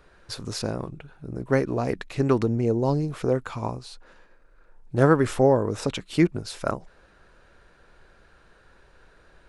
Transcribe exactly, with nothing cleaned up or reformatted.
of the sound, and the great light kindled in me a longing for their cause, never before with such acuteness felt.